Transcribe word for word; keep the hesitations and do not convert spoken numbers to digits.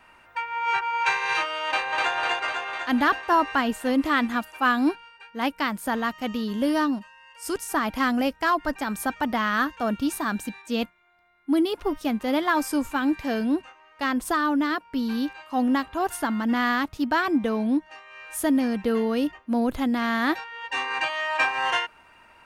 อันดับต่อไปเชิญทานรับฟังรายการสารคดีเรื่องสุดสายทางเลขเก้าประจำสัปดาห์ตอนที่สามสิบเจ็ดมื้อนี้ผู้เขียนจะได้เล่าสู่ฟังถึงการซาวนาปีของนักโทษสัมมนาที่บ้านดงเสนอโดยโมทนา